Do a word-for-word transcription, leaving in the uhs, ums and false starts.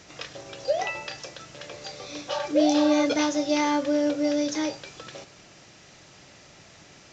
Me and Bowser, yeah, we're really tight.